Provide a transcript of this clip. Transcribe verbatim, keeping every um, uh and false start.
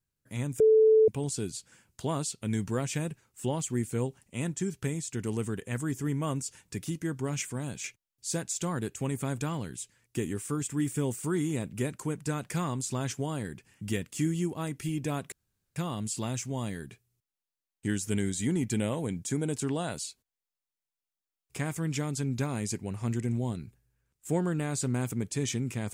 and pulses. Plus, a new brush head, floss refill, and toothpaste are delivered every three months to keep your brush fresh. Sets start at twenty-five dollars. Get your first refill free at getquip.com slash wired. Getquip.com slash wired. Here's the news you need to know in two minutes or less. Katherine Johnson dies at one hundred and one. Former NASA mathematician Katherine